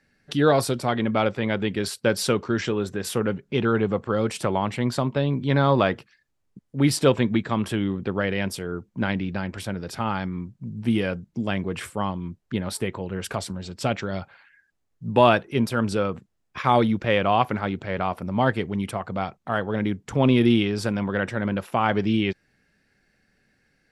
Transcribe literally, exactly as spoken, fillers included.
You're also talking about a thing I think is that's so crucial is this sort of iterative approach to launching something, you know, like we still think we come to the right answer ninety-nine percent of the time via language from, you know, stakeholders, customers, et cetera. But in terms of how you pay it off and how you pay it off in the market, when you talk about, all right, we're going to do twenty of these and then we're going to turn them into five of these,